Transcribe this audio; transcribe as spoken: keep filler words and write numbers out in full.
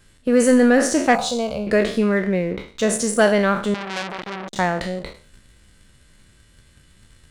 He was in the most affectionate and good-humored mood, just as Levin often remembered in childhood.